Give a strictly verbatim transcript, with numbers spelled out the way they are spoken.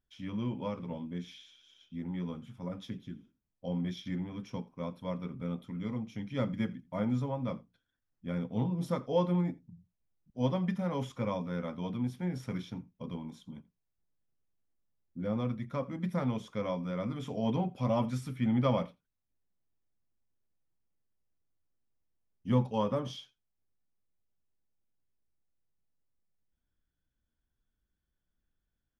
yılı vardır, on beş yirmi yıl önce falan çekil. on beş yirmi yılı çok rahat vardır, ben hatırlıyorum. Çünkü yani bir de aynı zamanda yani onun mesela o adamın o adam bir tane Oscar aldı herhalde. O adamın ismi ne? Sarışın adamın ismi. Leonardo DiCaprio bir tane Oscar aldı herhalde. Mesela o adamın Para Avcısı filmi de var. Yok o adam ş-